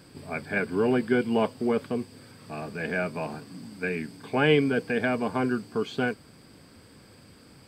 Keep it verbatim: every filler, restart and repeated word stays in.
I've had really good luck with them. Uh, they have a, they claim that they have a hundred percent